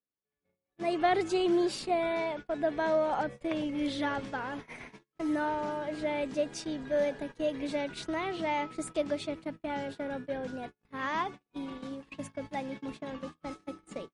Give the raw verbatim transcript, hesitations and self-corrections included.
Najbardziej mi się podobało o tych żabach. No, że dzieci były takie grzeczne, że wszystkiego się czepiały, że robią nie tak i wszystko dla nich musiało być perfekcyjne.